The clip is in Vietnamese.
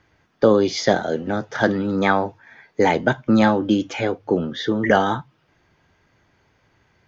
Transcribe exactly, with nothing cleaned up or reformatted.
Tôi sợ nó thân nhau lại bắt nhau đi theo cùng xuống đó